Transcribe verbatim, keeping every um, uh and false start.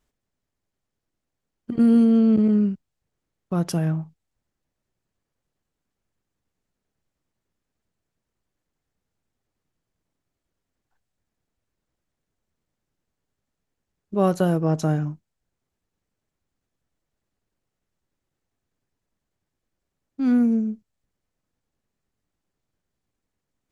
음, 맞아요. 맞아요, 맞아요. 음,